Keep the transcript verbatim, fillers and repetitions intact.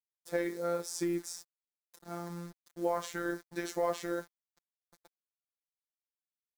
take uh, seats, um, washer, dishwasher.